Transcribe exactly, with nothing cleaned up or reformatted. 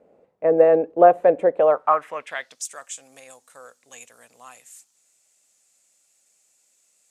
And then left ventricular outflow tract obstruction may occur later in life.